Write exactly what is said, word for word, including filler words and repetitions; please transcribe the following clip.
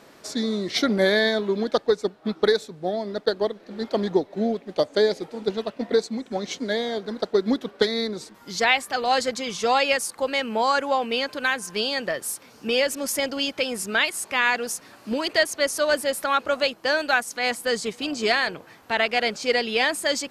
Sim, chinelo, muita coisa com preço bom, né? Porque agora tem muito amigo oculto, muita festa, tudo, a gente tá com preço muito bom em chinelo, tem muita coisa, muito tênis. Já esta loja de joias comemora o aumento nas vendas. Mesmo sendo itens mais caros, muitas pessoas estão aproveitando as festas de fim de ano para garantir alianças de